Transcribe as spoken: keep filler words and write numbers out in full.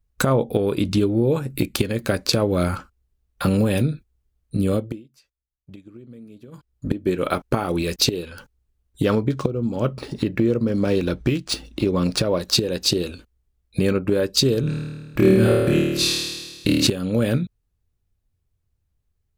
Ka oo i dyewo i kine ka cawa angwen nyo abic, digri me ng'ico bibedo apar wi acel. Yamo bikodo mot i dwiro me mail abic i wang cawa acel acel. Nino dwe acel, dwe me abic, i ci angwen,